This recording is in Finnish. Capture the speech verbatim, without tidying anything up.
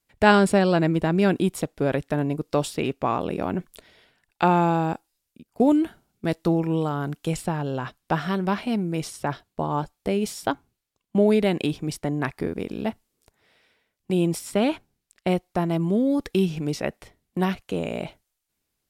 Tämä on sellainen, mitä minä olen itse pyörittänyt niin kuin tosi paljon. Ää, kun me tullaan kesällä vähän vähemmissä vaatteissa muiden ihmisten näkyville, niin se, että ne muut ihmiset näkee